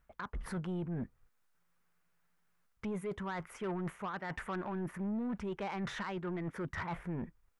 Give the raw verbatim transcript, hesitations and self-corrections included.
abzugeben. Die Situation fordert von uns, mutige Entscheidungen zu treffen.